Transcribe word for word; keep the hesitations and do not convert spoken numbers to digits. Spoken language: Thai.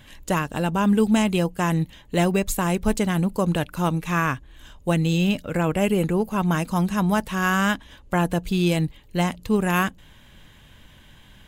จากอัลบั้มลูกแม่เดียวกันและเว็บไซต์พจนานุกรม .com ค่ะวันนี้เราได้เรียนรู้ความหมายของคำว่าท้าปราตะเพียรและธุระ